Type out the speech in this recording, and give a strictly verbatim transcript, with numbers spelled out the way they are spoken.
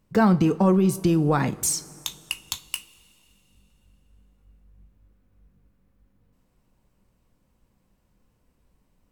Gown dey always dey white.